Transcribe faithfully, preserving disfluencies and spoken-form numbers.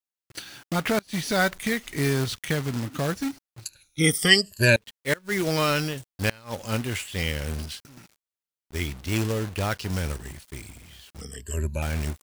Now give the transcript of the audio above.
My trusty sidekick is Kevin McCarthy. Do you think that everyone now understands the dealer documentary fees when they go to buy a new